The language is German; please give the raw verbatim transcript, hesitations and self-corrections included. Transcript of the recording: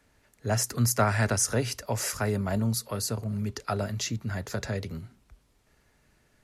Lasst uns daher das Recht auf freie Meinungsäußerung mit aller Entschiedenheit verteidigen.